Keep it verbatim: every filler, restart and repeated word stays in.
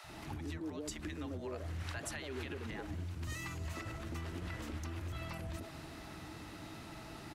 with your rod tip in the water. That's how you'll get a pound.